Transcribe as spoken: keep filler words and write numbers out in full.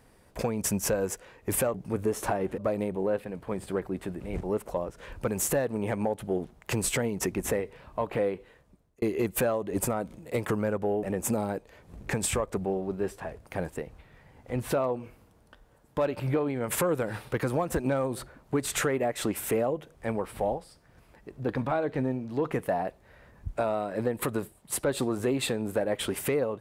points and says it fell with this type by enable if, and it points directly to the enable if clause. But instead, when you have multiple constraints, it could say, okay, it, it failed, it's not incrementable, and it's not constructible with this type kind of thing. And so, but it can go even further, because once it knows which trait actually failed and were false, the compiler can then look at that, uh, and then for the specializations that actually failed,